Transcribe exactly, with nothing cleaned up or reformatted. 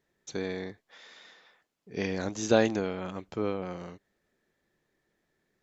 C'est- et un design euh, un peu, euh,